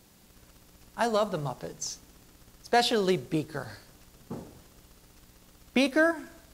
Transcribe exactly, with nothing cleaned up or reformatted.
I love the Muppets, especially Beaker. Beaker